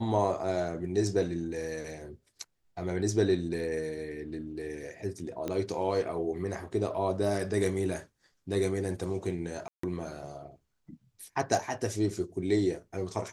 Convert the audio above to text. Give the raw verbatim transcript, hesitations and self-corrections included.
اما آه، بالنسبه لل اما بالنسبه لل لل حته الاي تو اي او منح وكده، اه ده ده جميله. ده جميله، انت ممكن اول ما حتى حتى في في الكليه انا بتخرج